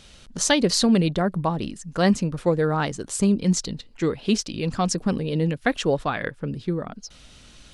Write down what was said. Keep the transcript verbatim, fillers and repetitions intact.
The sight of so many dark bodies glancing before their eyes at the same instant drew a hasty and consequently an ineffectual fire from the Hurons.